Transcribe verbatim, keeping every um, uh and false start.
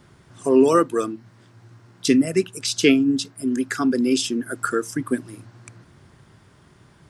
"Halorubrum" genetic exchange and recombination occur frequently.